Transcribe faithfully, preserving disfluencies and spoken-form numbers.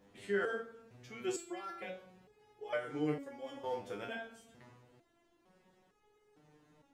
Here to the sprocket while you're moving from one home to the next.